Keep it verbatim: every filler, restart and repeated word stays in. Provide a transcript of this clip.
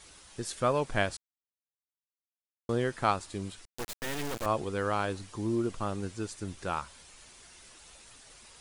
His fellow passengers in familiar costumes were standing about with their eyes glued upon the distant dock.